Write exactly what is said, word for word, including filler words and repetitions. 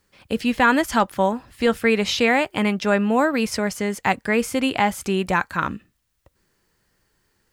If you found this helpful, feel free to share it and enjoy more resources at grace city s d dot com.